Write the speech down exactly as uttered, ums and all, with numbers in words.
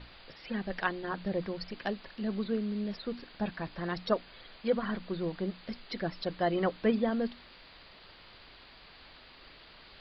ሲያበቃና በረዶ ሲቀልጥ ለጉዞ የሚነሱት በርካታ ናቸው። የባህር ጉዞ ግን እጅግ አስቸጋሪ ነው። በየዓመቱ